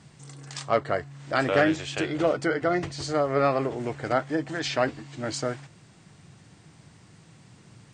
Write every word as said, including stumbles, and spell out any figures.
Okay. And so again, do, you like to do it again? Just have another little look at that. Yeah, give it a shake, can I say.